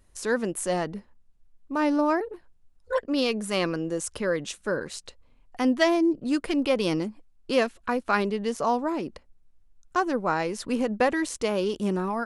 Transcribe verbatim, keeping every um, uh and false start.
Servant said, "My lord, let me examine this carriage first, and then you can get in if I find it is all right. Otherwise, we had better stay in our